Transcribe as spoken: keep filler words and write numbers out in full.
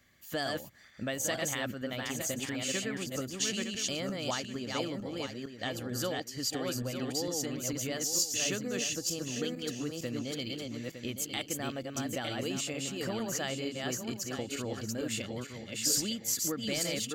Theft. And by the second half of the nineteenth century, sugar was both cheap and widely available. As a result, historian Wendell Wilson suggests sugar became linked with femininity. Its economic devaluation coincided with its cultural demotion. Sweets were banished